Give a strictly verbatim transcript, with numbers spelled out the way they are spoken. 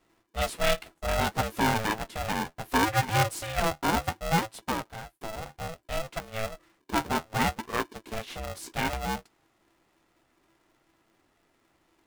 This week, we will confirm our material. The founder and C E O of Outspoken for an interview about web application scanning.